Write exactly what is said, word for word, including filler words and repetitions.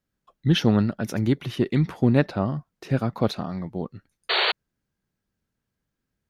Mischungen als angebliche Impruneta Terracotta angeboten.